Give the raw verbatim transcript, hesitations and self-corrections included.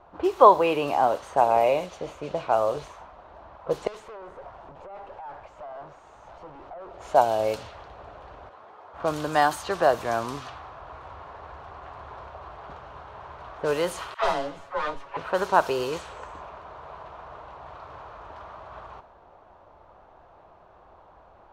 people waiting outside to see the house. But this is deck access to the outside from the master bedroom. So it is fun for the puppies.